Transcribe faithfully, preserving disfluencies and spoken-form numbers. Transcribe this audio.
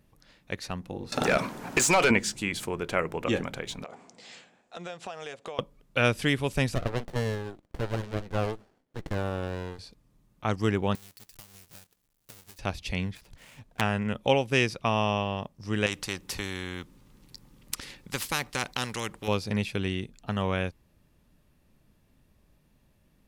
examples. Yeah, it's not an excuse for the terrible documentation, yeah. though. And then finally, I've got uh, three or four things that I want to cover in one go, because I really want you to tell me that it has changed. And all of these are related to the fact that Android was initially an O S